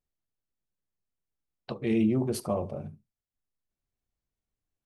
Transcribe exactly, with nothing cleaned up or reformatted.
तो ए यू किसका होता है?